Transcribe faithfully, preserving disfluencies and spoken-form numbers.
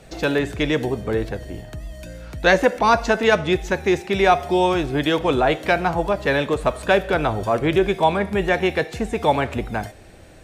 चल रही, इसके लिए बहुत बड़ी छतरी है। तो ऐसे पांच छतरी आप जीत सकते हैं। इसके लिए आपको इस वीडियो को लाइक करना होगा, चैनल को सब्सक्राइब करना होगा और वीडियो की कमेंट में जाके एक अच्छी सी कमेंट लिखना है।